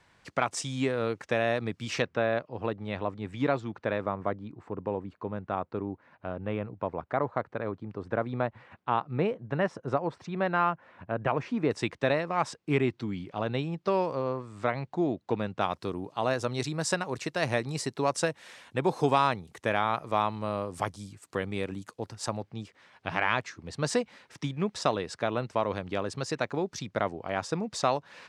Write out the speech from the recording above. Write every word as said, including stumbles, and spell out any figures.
prací, které mi píšete ohledně hlavně výrazů, které vám vadí u fotbalových komentátorů, nejen u Pavla Karocha, kterého tímto zdravíme. A my dnes zaostříme na další věci, které vás iritují, ale není to v ranku komentátorů, ale zaměříme se na určité herní situace nebo chování, která vám vadí v Premier League od samotných hráčů. My jsme si v týdnu psali s Karlem Tvarohem, dělali jsme si takovou přípravu a já jsem mu psal,